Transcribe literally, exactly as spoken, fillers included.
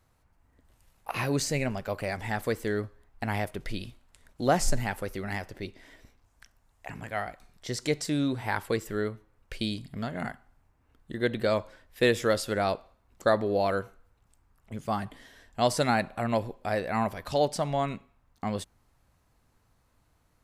I was thinking, I'm like, okay, I'm halfway through and I have to pee. Less than halfway through and I have to pee. And I'm like, all right, just get to halfway through, pee. I'm like, all right, you're good to go. Finish the rest of it out. Grab a water. You're fine. And all of a sudden, I, I don't know, I, I don't know if I called someone. I was